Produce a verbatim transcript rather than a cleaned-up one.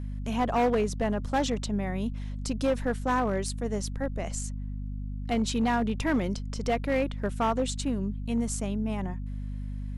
It had always been a pleasure to Mary to give her flowers for this purpose, and she now determined to decorate her father's tomb in the same manner.